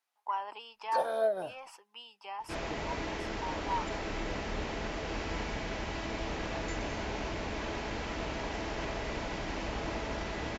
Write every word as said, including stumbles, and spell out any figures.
Cuadrilla, diez villas,